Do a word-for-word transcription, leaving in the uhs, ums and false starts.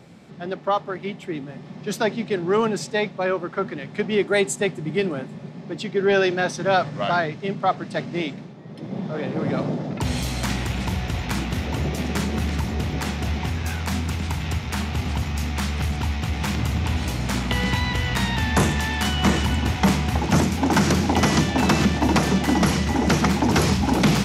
and the proper heat treatment. Just like you can ruin a steak by overcooking it. Could be a great steak to begin with, but you could really mess it up right. by improper technique. Okay, here we go.